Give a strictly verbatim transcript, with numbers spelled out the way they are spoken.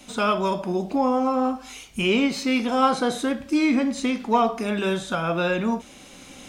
savoir pourquoi, et c'est grâce à ce petit je ne sais quoi qu'elles le savent nous.